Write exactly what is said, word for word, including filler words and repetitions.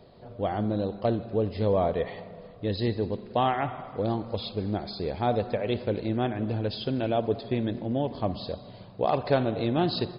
وعمل القلب والجوارح، يزيد بالطاعة وينقص بالمعصية. هذا تعريف الإيمان عند أهل السنة، لابد فيه من أمور خمسة. وأركان الإيمان ستة.